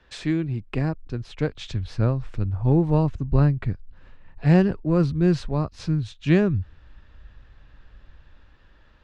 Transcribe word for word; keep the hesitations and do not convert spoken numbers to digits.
Soon he gapped and stretched himself and hove off the blanket, and it was Miss Watson's Jim.